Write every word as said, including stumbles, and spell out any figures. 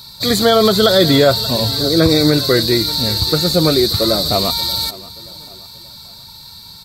At least meron na silang idea. Oo. Yung ilang ml per day. Yeah. Basta sa maliit pa lang. Tama.